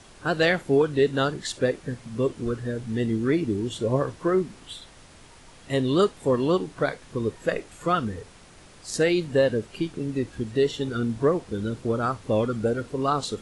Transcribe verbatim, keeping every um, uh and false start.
I therefore did not expect that the book would have many readers or approvers, and looked for little practical effect from it, save that of keeping the tradition unbroken of what I thought a better philosophy.